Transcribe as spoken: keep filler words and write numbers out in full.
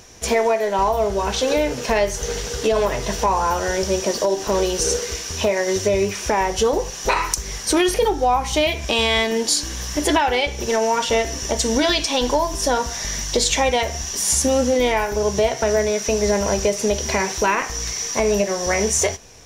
Hair wet at all or washing it because you don't want it to fall out or anything because Old Pony's hair is very fragile. So we're just going to wash it and that's about it. You're going to wash it. It's really tangled, so just try to smoothen it out a little bit by running your fingers on it like this to make it kind of flat. And you're going to rinse it.